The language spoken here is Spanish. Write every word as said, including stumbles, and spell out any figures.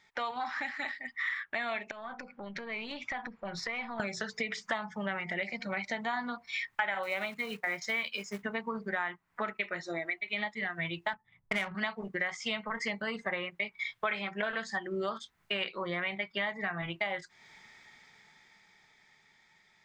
Tomo, mejor tomo tus puntos de vista, tus consejos, esos tips tan fundamentales que tú me estás dando para obviamente evitar ese, ese choque cultural, porque pues obviamente aquí en Latinoamérica tenemos una cultura cien por ciento diferente. Por ejemplo, los saludos, que obviamente aquí en Latinoamérica es